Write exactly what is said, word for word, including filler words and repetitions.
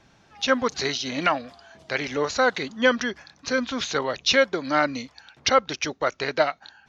첨부 제시나오 다리 로사게 냠주 전주 세와 체도 ngani 찹도 쪽바 대다